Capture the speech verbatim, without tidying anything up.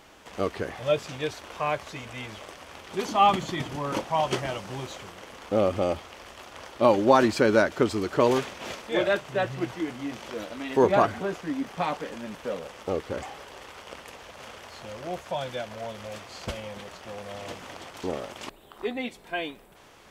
Okay. Unless he just epoxied these. This obviously is where it probably had a blister. Uh-huh. Oh, why do you say that? Because of the color? Yeah, well, that's, that's mm-hmm. what you would use. Uh, I mean, if For you got a blister, you'd pop it and then fill it. Okay. So we'll find out more in the sand what's going on. All right. It needs paint.